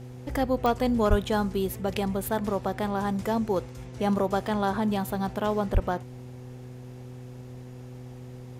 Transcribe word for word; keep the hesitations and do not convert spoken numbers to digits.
Kabupaten Muaro Jambi sebagian besar merupakan lahan gambut yang merupakan lahan yang sangat rawan terbakar.